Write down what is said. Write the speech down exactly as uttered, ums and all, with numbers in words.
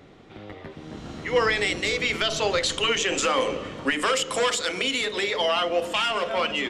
You are in a Navy vessel exclusion zone. Reverse course immediately or I will fire upon you.